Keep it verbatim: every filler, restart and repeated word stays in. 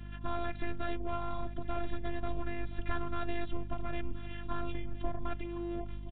A l'accés d'aigua, totes les encaredores que no nadie us ho parlarem a l'informatiu.